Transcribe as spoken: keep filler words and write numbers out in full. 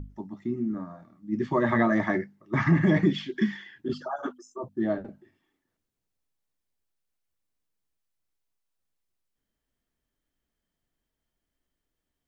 الطباخين آه، بيضيفوا اي حاجه على اي حاجه مش مش عارف بالظبط يعني.